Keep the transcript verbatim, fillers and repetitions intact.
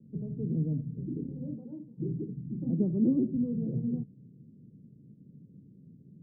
सब कुछ है सब। अच्छा बंदोबस्त लोग